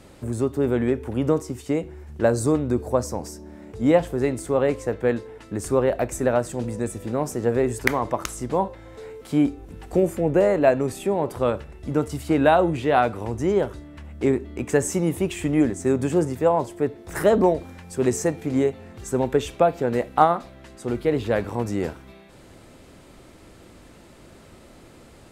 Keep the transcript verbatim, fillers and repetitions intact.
vous auto-évaluer pour identifier la zone de croissance. Hier, je faisais une soirée qui s'appelle les soirées accélération business et finance et j'avais justement un participant qui confondait la notion entre identifier là où j'ai à grandir et, et que ça signifie que je suis nul. C'est deux choses différentes. Je peux être très bon sur les sept piliers, ça ne m'empêche pas qu'il y en ait un sur lequel j'ai à grandir.